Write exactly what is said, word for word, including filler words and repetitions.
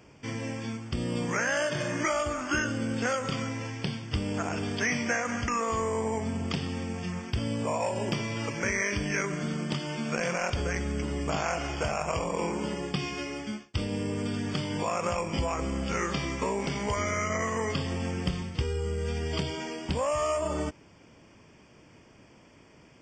Red roses tell I seen them bloom. All the me and you, then I think to myself, what a wonderful world. Whoa.